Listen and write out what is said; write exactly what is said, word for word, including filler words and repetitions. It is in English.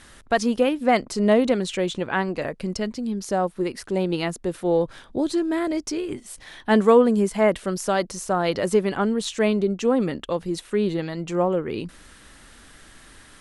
But he gave vent to no demonstration of anger, contenting himself with exclaiming as before, "What a man it is!" and rolling his head from side to side as if in unrestrained enjoyment of his freedom and drollery.